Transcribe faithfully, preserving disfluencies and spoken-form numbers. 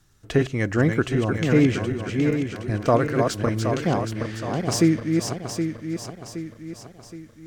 taking a drink or two on occasion, and thought it could explain the account.